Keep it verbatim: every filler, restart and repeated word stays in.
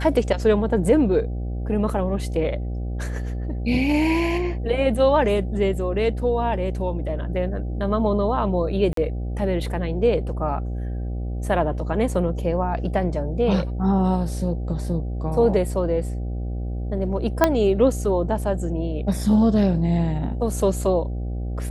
帰ってきたらそれをまた全部車から下ろしてえー、冷蔵は 冷, 冷蔵冷凍は冷凍みたいなで生物はもう家で食べるしかないんでとかサラダとかねその系は傷んじゃうんでああそっかそっかそうですそうですなんでもういかにロスを出さずにあそうだよねそうそうそう